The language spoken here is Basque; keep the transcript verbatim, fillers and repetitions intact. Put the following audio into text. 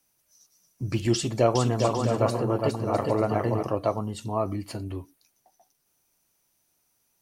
Biluzik dagoen emakume gazte batek margolanaren protagonismoa biltzen du.